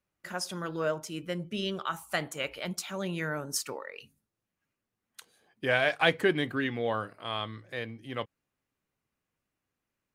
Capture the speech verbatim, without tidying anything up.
customer loyalty than being authentic and telling your own story. Yeah, I, I couldn't agree more. Um, and, you know,